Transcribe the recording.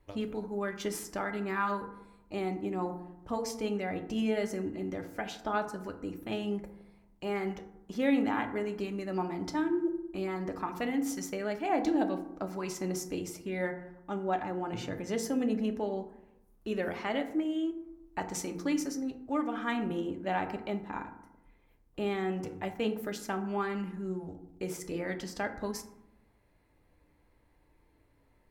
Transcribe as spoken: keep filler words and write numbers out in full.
people who are just starting out and, you know, posting their ideas and, and their fresh thoughts of what they think. And hearing that really gave me the momentum and the confidence to say, like, hey, I do have a, a voice in a space here on what I want to share. Because there's so many people either ahead of me, at the same place as me, or behind me that I could impact. And I think for someone who is scared to start posting,